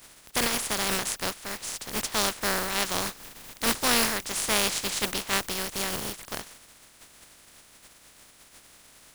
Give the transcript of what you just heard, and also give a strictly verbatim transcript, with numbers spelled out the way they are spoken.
Then I said I must go first, and tell of her arrival, imploring her to say she should be happy with young Heathcliff.